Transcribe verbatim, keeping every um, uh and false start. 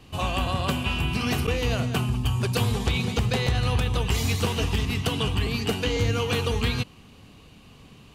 Do it well, but don't ring the bell. Oh, don't ring it on the hit it on the ring the bell. Oh, don't ring it.